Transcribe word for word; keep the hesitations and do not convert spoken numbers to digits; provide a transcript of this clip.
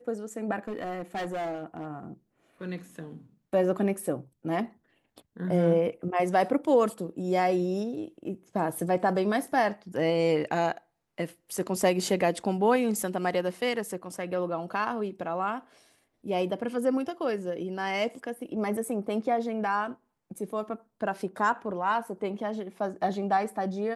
depois você embarca, é, faz a, a- Conexão. faz a conexão, né? Aham. É, mas vai pro Porto, e aí e, pá, você vai estar bem mais perto. É, a- é, você consegue chegar de comboio em Santa Maria da Feira, você consegue alugar um carro e ir pra lá, e aí dá pra fazer muita coisa. E na época, assim, mas assim, tem que agendar. Se for pra pra ficar por lá, você tem que ag- faz- agendar a estadia